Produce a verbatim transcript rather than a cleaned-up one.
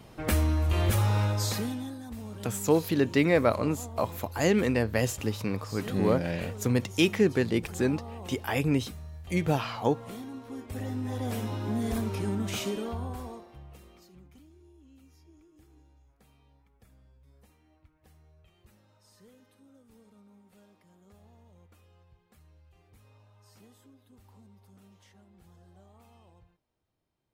Dass so viele Dinge bei uns, auch vor allem in der westlichen Kultur, ja, ja. so mit Ekel belegt sind, die eigentlich überhaupt...